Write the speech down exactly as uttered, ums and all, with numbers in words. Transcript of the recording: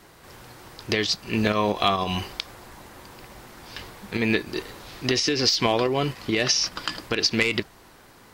there's no um I mean th this is a smaller one, yes, but it's made to